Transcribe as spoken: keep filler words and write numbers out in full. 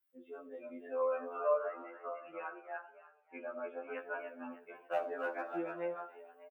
decisión del vicegobernador Jaime Sicilia, que la mayoría están de vacaciones